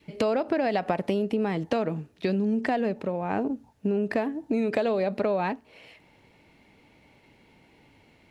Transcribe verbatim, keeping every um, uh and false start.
Toro, pero de la parte íntima del toro. Yo nunca lo he probado, nunca, ni nunca lo voy a probar.